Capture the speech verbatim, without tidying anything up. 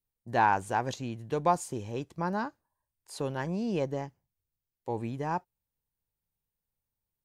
Dá zavřít do basy hejtmana, co na ní jede, povídá